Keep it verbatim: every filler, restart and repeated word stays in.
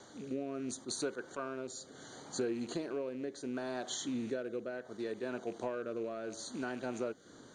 one specific furnace, so you can't really mix and match. You got to go back with the identical part, otherwise nine times out of